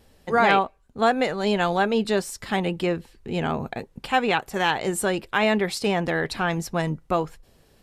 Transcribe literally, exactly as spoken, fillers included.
Right. Now, let me, you know, let me just kind of give, you know, a caveat to that is like, I understand there are times when both